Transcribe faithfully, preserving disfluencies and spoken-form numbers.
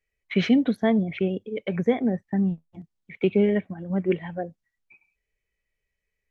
في فيمتو ثانية، في أجزاء من الثانية يفتكر لك معلومات بالهبل.